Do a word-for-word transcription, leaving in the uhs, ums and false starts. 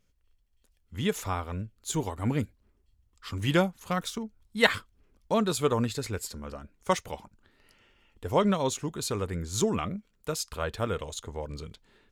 Wir fahren zu Rock am Ring. Schon wieder, fragst du? Ja, und es wird auch nicht das letzte Mal sein. Versprochen. Der folgende Ausflug ist allerdings so lang, dass drei Teile daraus geworden sind.